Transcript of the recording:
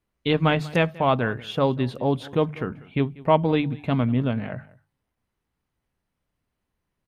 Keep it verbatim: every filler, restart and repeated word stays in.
If my stepfather sold this old sculpture, he would probably become a millionaire.